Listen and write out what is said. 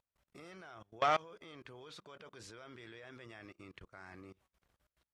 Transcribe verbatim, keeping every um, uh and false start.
ina waho intho wu swi kota ku ziva mbilu ya mbenyani intho kani